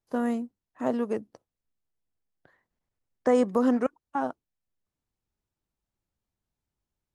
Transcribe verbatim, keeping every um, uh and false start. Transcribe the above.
تمام، حلو جدا. طيب هنروح.